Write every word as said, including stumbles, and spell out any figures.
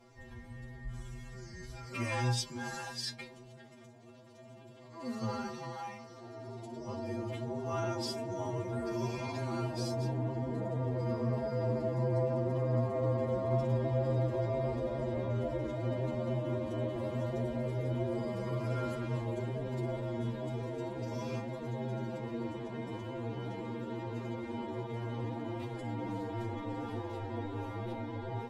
Gas mask. Finally, well, it will last longer than dust.